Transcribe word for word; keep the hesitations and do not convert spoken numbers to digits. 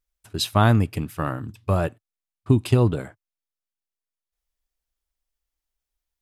was finally confirmed, but who killed her?